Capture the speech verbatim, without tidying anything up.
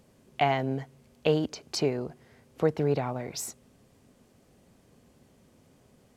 M eighty-two for three dollars.